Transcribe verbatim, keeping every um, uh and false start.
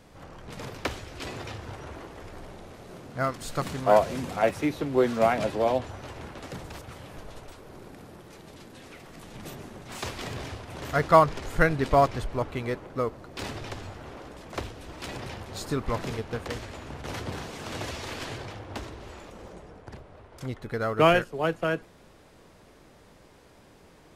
No, I'm stuck in my... Oh, I see some going right as well. I can't. Friendly bot is blocking it. Look. Still blocking it, I think. Need to get out Guys, of here. Guys, white side.